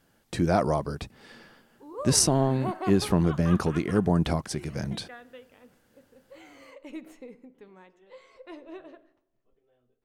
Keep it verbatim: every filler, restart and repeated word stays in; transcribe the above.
to that, Robert. This song is from a band called the Airborne Toxic Event. I can't, I can't. It's too much.